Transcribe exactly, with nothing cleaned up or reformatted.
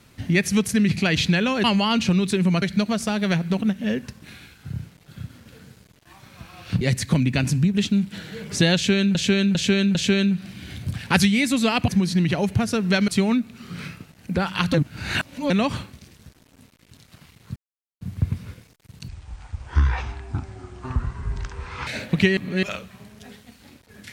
Jetzt wird es nämlich gleich schneller. Wir waren schon nur zur Information. Ich möchte noch was sagen. Wer hat noch einen Held? Ja, jetzt kommen die ganzen biblischen. Sehr schön, schön, schön, schön. Also Jesus so ab. Jetzt muss ich nämlich aufpassen. Wer Mission? Da, Achtung. Wer noch? Okay.